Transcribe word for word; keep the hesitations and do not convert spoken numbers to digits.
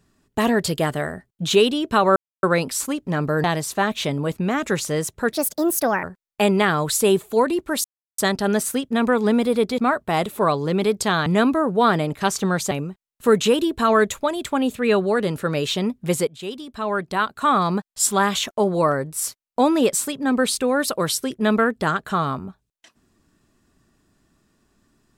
better together. J D Power ranks Sleep Number satisfaction with mattresses purchased in-store. And now save forty percent on the Sleep Number limited edition smart bed for a limited time. Number one in customer same. For J D Power twenty twenty-three award information, visit j d power dot com slash awards. Only at Sleep Number stores or sleep number dot com.